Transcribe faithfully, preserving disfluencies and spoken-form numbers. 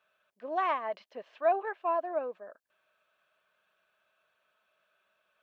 glad to throw her father over.